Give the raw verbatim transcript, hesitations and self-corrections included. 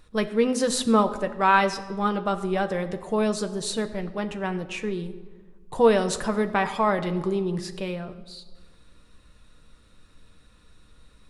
Like rings of smoke that rise one above the other, the coils of the serpent went around the tree, coils covered by hard and gleaming scales.